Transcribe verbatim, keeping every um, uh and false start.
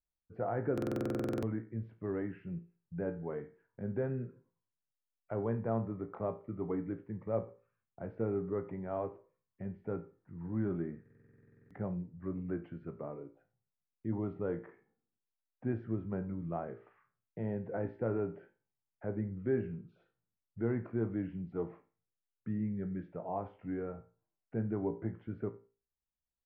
So I got inspiration that way. And then I went down to the club, to the weightlifting club. I started working out and started really become religious about it. It was like, this was my new life. And I started having visions, very clear visions of being a Mister Austria. Then there were pictures of